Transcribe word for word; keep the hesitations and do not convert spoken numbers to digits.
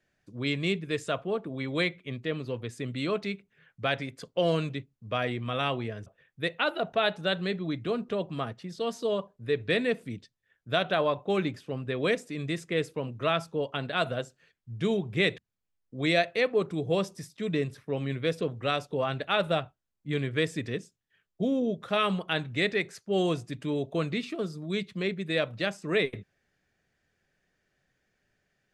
We need the support. We work in terms of a symbiotic, but it's owned by Malawians. The other part that maybe we don't talk much is also the benefit that our colleagues from the West, in this case from Glasgow and others, do get. We are able to host students from University of Glasgow and other universities who come and get exposed to conditions which maybe they have just read